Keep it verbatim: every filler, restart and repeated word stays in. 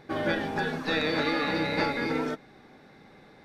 Christmas Day.